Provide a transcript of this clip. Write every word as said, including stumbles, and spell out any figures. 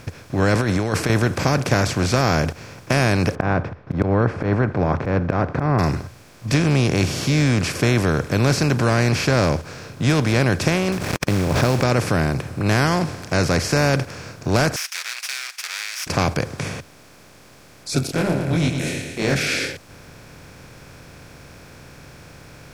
wherever your favorite podcasts reside, and at your favorite blockhead dot com. Do me a huge favor and listen to Brian's show. You'll be entertained and you'll help out a friend. Now, as I said, let's get into today's topic. So it's been a week-ish